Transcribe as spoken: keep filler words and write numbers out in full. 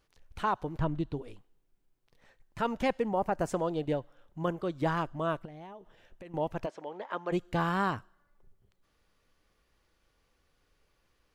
ถ้าผมทำด้วยตัวเองทำแค่เป็นหมอผ่าตัดสมองอย่างเดียวมันก็ยากมากแล้วเป็นหมอผ่าตัดสมองในอเมริกา